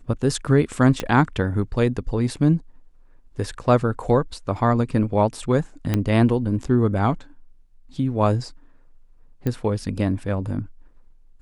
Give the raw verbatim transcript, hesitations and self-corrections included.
But this great French actor who played the policeman, this clever corpse the harlequin waltzed with and dandled and threw about, he was... His voice again failed him.